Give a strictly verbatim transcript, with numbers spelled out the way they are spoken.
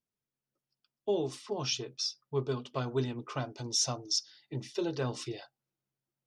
All four ships were built by William Cramp and Sons in Philadelphia.